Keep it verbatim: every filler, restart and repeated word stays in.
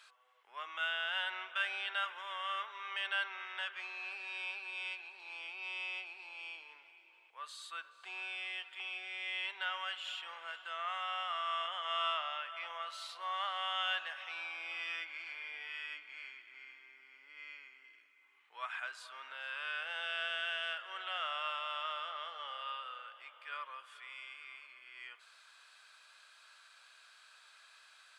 ومن بينهم من النبيين والصديقين والشهداء والصالحين وحسن أولئك رفيقا.